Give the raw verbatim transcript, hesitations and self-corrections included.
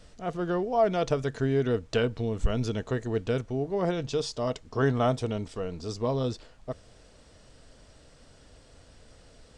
I figure, why not have the creator of Deadpool and Friends and a Quickie with Deadpool? We'll go ahead and just start Green Lantern and Friends, as well as a